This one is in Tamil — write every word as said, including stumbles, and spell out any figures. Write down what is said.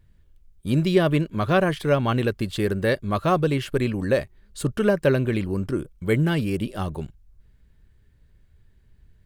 இந்தியாவின் மகாராஷ்டிரா மாநிலத்தைச் சேர்ந்த மகாபலேஷ்வரில் உள்ள சுற்றுலாத் தலங்களில் ஒன்று வெண்ணா ஏரி ஆகும்.